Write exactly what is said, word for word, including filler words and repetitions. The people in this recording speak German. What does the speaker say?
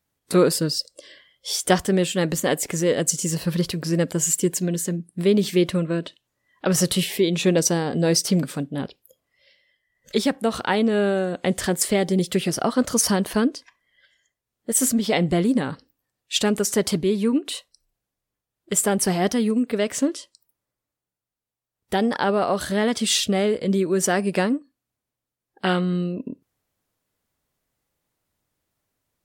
So ist es. Ich dachte mir schon ein bisschen, als ich, gesehen, als ich diese Verpflichtung gesehen habe, dass es dir zumindest ein wenig wehtun wird. Aber es ist natürlich für ihn schön, dass er ein neues Team gefunden hat. Ich habe noch eine, einen Transfer, den ich durchaus auch interessant fand. Es ist nämlich ein Berliner. Stammt aus der T B-Jugend, ist dann zur Hertha-Jugend gewechselt, dann aber auch relativ schnell in die U S A gegangen. Ähm,